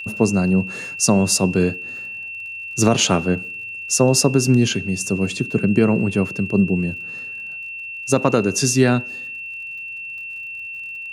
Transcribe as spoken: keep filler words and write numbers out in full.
W Poznaniu są osoby z Warszawy, są osoby z mniejszych miejscowości, które biorą udział w tym podboomie. Zapada decyzja,